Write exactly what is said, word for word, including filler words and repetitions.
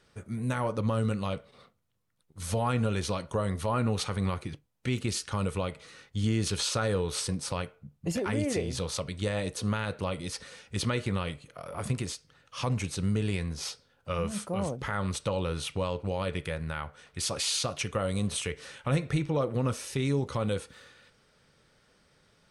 now at the moment, like vinyl is like growing. Vinyl's having like its biggest kind of like years of sales since like the eighties really? Or something. Yeah, it's mad. Like it's it's making like I think it's hundreds of millions of, oh of pounds, dollars worldwide again now. It's like such a growing industry. I think people like want to feel kind of